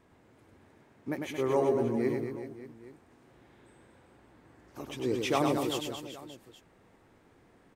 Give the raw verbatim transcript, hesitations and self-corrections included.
Mixture old and new. Actually a challenge.